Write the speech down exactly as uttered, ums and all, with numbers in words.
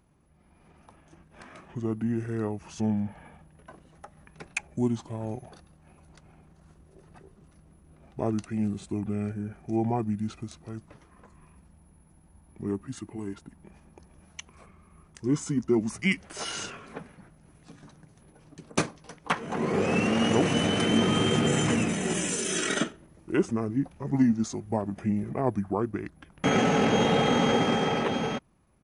Because I did have some, what is called, bobby pins and stuff down here. Well, it might be this piece of paper. Well, a piece of plastic. Let's see if that was it. Nope. That's not it. I believe it's a bobby pin. I'll be right back.